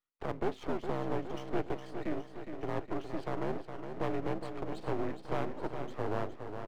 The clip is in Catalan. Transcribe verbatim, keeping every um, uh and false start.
També s'usa en la indústria tèxtil, en el processament d'aliments com estabilitzant o conservant.